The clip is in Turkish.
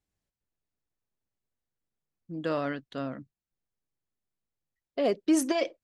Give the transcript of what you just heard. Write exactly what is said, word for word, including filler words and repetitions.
Doğru, doğru. Evet, biz de